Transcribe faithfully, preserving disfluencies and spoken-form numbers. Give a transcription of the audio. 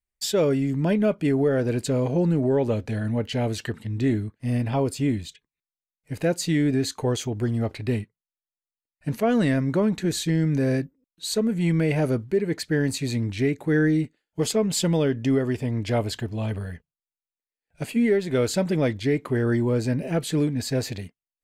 So you might not be aware that it's a whole new world out there in what JavaScript can do and how it's used. If that's you, this course will bring you up to date. And finally, I'm going to assume that some of you may have a bit of experience using jQuery or some similar do-everything JavaScript library. A few years ago, something like jQuery was an absolute necessity.